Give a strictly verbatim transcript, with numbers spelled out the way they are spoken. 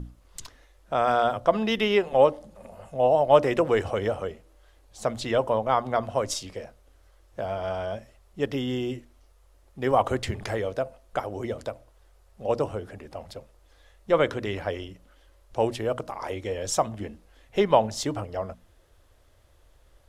誒咁呢啲我我我哋都會去一去，甚至有一個啱啱開始嘅誒、呃、一啲，你話佢團契又得，教會又得，我都去佢哋當中，因為佢哋係抱住一個大嘅心願，希望小朋友啦。